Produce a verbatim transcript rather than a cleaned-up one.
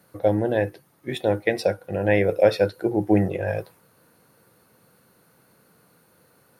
Aga mõned üsna kentsakana näivad asjad kõhu punni ajad.